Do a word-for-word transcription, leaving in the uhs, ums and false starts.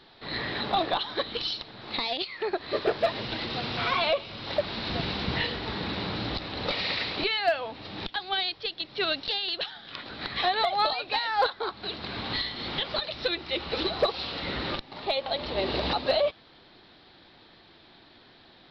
Oh gosh. Hey. Hey. You. I want to take you to a game. I don't want to go. That song is so ridiculous. Okay, I'd like to make a puppet.